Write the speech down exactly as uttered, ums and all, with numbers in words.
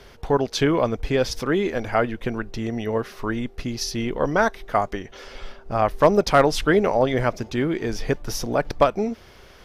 Portal two on the P S three and how you can redeem your free P C or Mac copy. Uh, from the title screen, all you have to do is hit the select button,